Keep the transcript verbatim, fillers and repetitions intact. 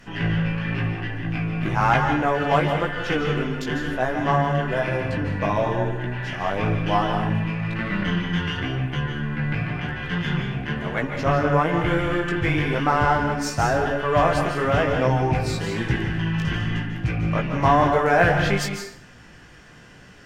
He had no wife or children to fend or to bow child wine. Now when child wine grew to be a man, he sailed across the great old sea. But Margaret, she's